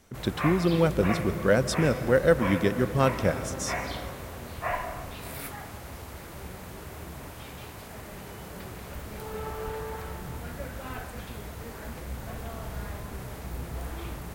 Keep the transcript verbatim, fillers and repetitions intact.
To Tools and Weapons with Brad Smith wherever you get your podcasts.